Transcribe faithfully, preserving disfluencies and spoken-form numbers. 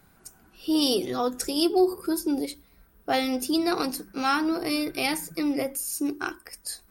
He: Laut Drehbuch küssen sich Valentina und Manuel erst im letzten Akt.